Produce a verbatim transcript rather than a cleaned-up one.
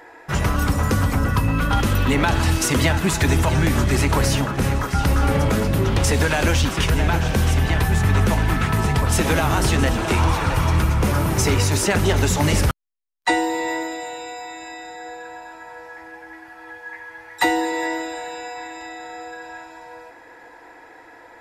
Les maths, c'est bien plus que des formules ou des équations. C'est de la logique. Les maths, c'est bien plus que des formules ou des équations. C'est de la rationalité. C'est se servir de son esprit.